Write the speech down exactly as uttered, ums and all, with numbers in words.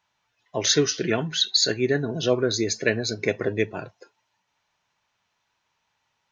Els seus triomfs seguiren en les obres i estrenes en què prengué part.